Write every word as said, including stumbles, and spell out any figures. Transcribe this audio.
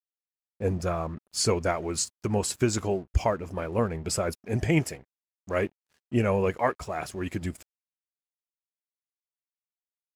And um, so that was the most physical part of my learning besides in painting, right? You know, like art class where you could do